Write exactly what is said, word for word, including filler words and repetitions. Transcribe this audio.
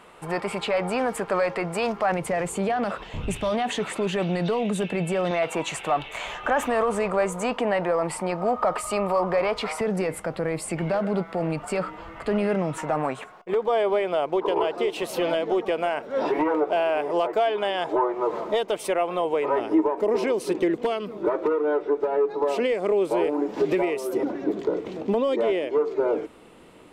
С две тысячи одиннадцатого это день памяти о россиянах, исполнявших служебный долг за пределами Отечества. Красные розы и гвоздики на белом снегу как символ горячих сердец, которые всегда будут помнить тех, кто не вернулся домой. Любая война, будь она отечественная, будь она э, локальная, это все равно война. Кружился тюльпан, шли грузы двести. Многие